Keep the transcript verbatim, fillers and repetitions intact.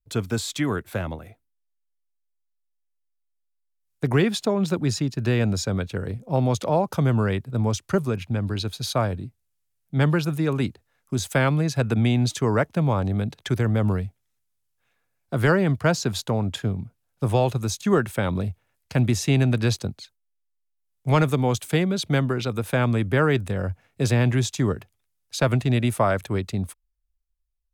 of the Stuart family. The gravestones that we see today in the cemetery almost all commemorate the most privileged members of society, members of the elite whose families had the means to erect a monument to their memory. A very impressive stone tomb, the vault of the Stuart family, can be seen in the distance. One of the most famous members of the family buried there is Andrew Stuart, seventeen eighty-five to eighteen forty.